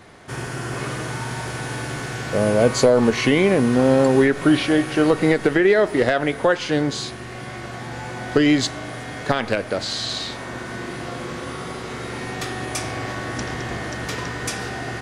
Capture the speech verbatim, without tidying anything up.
So that's our machine, and uh, we appreciate you looking at the video. If you have any questions, please contact us.